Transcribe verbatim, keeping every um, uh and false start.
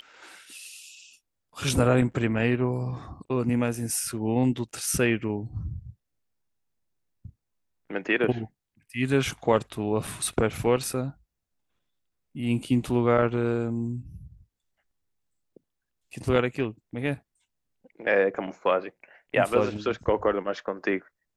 Regenerar em primeiro, animais em segundo, terceiro Mentiras? o tiras, quarto a f- super força e em quinto lugar, hum, quinto lugar aquilo, como é que é? É camuflagem. Yeah, mas as Camuflagem. pessoas que concordam mais contigo.